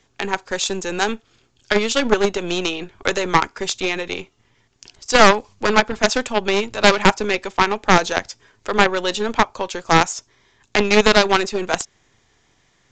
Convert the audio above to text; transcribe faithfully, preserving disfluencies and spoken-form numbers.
and have Christians in them are usually really demeaning, or they mock Christianity. So, when my professor told me that I would have to make a final project for my religion and pop culture class, I knew that I wanted to invest